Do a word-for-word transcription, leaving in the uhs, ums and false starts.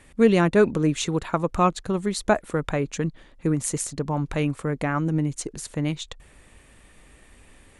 Really, I don't believe she would have a particle of respect for a patron who insisted upon paying for a gown the minute it was finished.